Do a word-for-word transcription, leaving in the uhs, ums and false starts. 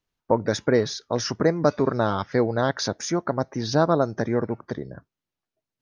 Poc després, el Suprem va tornar a fer una excepció que matisava l'anterior doctrina.